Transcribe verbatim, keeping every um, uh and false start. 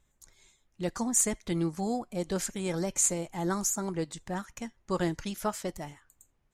Le concept nouveau est d'offrir l'accès à l'ensemble du parc pour un prix forfaitaire.